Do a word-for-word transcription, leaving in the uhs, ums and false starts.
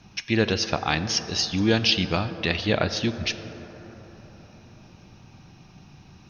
Spieler des Vereins ist Julian Schieber, der hier als Jugendspieler